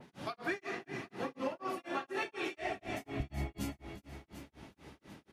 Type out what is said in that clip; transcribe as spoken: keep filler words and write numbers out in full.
और फिर उन दोनों से बचने के लिए